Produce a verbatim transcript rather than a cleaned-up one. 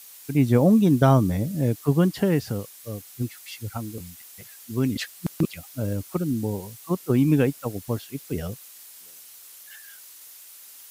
그리 이제 옮긴 다음에 예 그 근처에서 어 경축식을 한 건 이제 이번이 처음이죠. 예 그런 뭐 그것도 의미가 있다고 볼 수 있고요. 네.